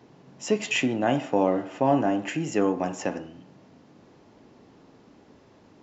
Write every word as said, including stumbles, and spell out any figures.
six three nine four four nine three Zero one seven